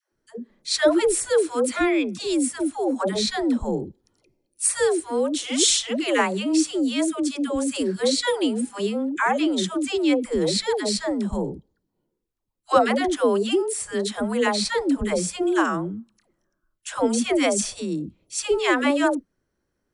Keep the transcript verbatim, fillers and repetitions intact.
神会赐福参与第一次复活的圣徒，赐福指使给了因信耶稣基督水和圣灵福音而领受罪孽得赦的圣徒。我们的主因此成为了圣徒的新郎。从现在起，新娘们要